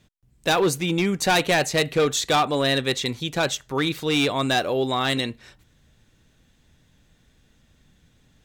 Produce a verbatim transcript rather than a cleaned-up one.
That was the new Ticats head coach, Scott Milanovich, and he touched briefly on that O-line, and